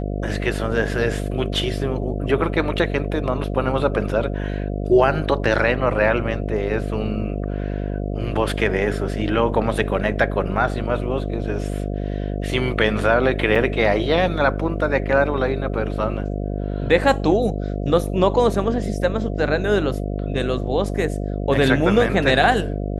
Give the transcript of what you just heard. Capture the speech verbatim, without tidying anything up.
Es que son, es, es muchísimo. Yo creo que mucha gente no nos ponemos a pensar cuánto terreno realmente es un, un bosque de esos y luego cómo se conecta con más y más bosques. Es, es impensable creer que allá en la punta de aquel árbol hay una persona. Deja tú, no, no conocemos el sistema subterráneo de los, de los bosques o del mundo en general.